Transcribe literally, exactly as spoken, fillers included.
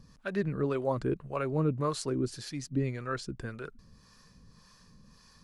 I didn't really want it. What I wanted mostly was to cease being a nurse attendant.